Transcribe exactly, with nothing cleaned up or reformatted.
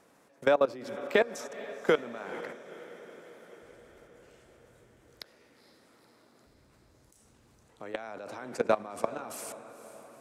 wel eens iets bekend kunnen maken. Nou ja, dat hangt er dan maar vanaf.